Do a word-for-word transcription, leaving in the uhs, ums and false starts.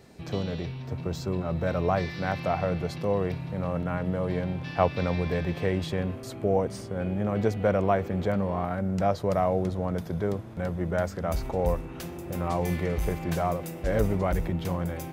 Opportunity to pursue a better life. And after I heard the story, you know, nine million, helping them with education, sports, and, you know, just better life in general. And that's what I always wanted to do. And every basket I score, you know, I will give fifty dollars. Everybody could join in.